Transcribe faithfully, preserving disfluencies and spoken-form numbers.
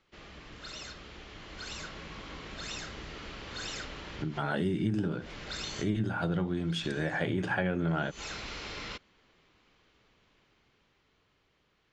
مع ايه ايه اللي ايه اللي هضربه يمشي ده؟ ايه الحاجة اللي معاه؟